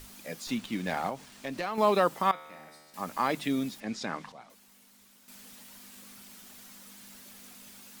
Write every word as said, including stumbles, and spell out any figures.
at C Q Now and download our podcasts on iTunes and SoundCloud.